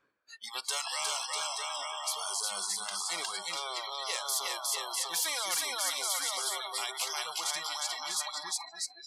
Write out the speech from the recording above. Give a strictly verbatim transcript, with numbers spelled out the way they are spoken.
You was done wrong. Anyway, uh, yeah, so, so, so, you're seeing all the ingredients, I kind of wish they did this.